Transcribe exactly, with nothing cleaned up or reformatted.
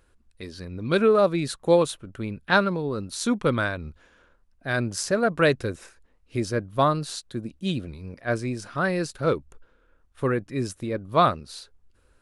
is in the middle of his course between Animal and Superman, and celebrateth his advance to the evening as his highest hope, for it is the advance